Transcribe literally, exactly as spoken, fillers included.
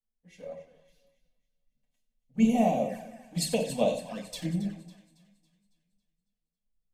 For sure. We have, we spent what, like two,